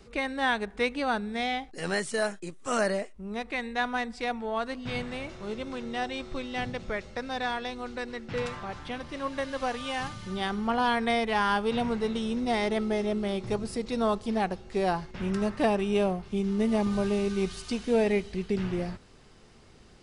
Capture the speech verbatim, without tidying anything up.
എന്നാ അകത്തേക്ക് വന്നേ രമേശ? ഇപ്പൊ വരെ. നിങ്ങക്ക് എന്താ മനുഷ്യ ബോധമില്ലേന്ന്? ഒരു മുന്നറിയിപ്പ് ഇല്ലാണ്ട് പെട്ടെന്ന് ഒരാളെയും കൊണ്ടുവന്നിട്ട് ഭക്ഷണത്തിനുണ്ടെന്ന് പറയാ. ഞമ്മളാണ് രാവിലെ മുതൽ ഈ നേരം വരെ മേക്കപ്പ് സെറ്റ് നോക്കി നടക്കുക. നിങ്ങൾക്കറിയോ ഇന്ന് ഞമ്മള് ലിപ്സ്റ്റിക് വരെ ഇട്ടിട്ടില്ല.